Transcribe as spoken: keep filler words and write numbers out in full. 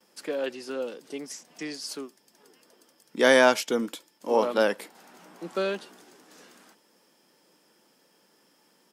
diese Dings, dieses zu... Ja, ja, stimmt. Oh, ähm, Lag. Umfeld.